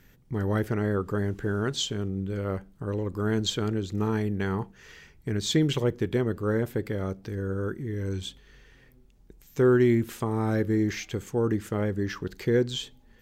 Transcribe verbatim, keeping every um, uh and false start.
My wife and I are grandparents, and uh, our little grandson is nine now. And it seems like the demographic out there is thirty-five-ish to forty-five-ish with kids,